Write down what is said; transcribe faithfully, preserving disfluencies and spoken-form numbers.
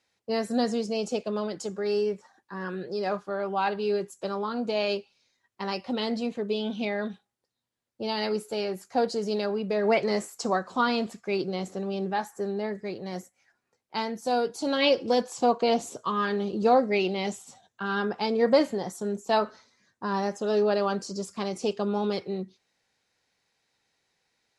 You know, sometimes we just need to take a moment to breathe. Um, you know, for a lot of you, it's been a long day, and I commend you for being here. You know, and I always say as coaches, you know, we bear witness to our clients' greatness and we invest in their greatness. And so tonight, let's focus on your greatness um, and your business. And so uh, that's really what I want to just kind of take a moment and